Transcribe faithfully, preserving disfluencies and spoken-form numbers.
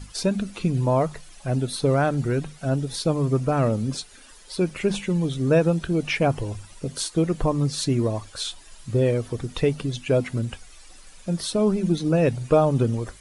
sent of King Mark, and of Sir Andred, and of some of the barons, Sir Tristram was led unto a chapel that stood upon the sea rocks, there for to take his judgment. And so he was led bounden with